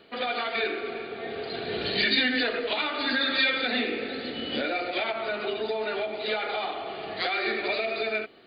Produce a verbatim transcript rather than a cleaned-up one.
जाकर किसी के पाप नहीं, मेरा बाप ने बुजुर्गों ने वक्त किया था, क्या इस बदल से